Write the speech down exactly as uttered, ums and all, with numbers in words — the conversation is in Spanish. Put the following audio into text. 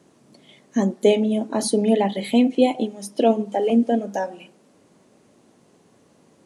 Antemio asumió la regencia y mostró un talento notable.